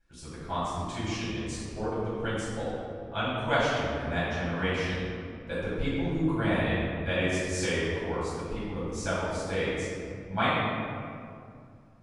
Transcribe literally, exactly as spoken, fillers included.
of the Constitution in support of the principle, unquestioned in that generation, that the people who granted, that is to say, of course, the people of the several states, might